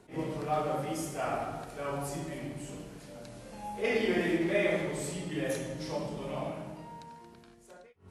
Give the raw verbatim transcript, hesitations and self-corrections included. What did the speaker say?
controllata vista da un possibile uso. Egli vede in me un possibile ciotto d'onore.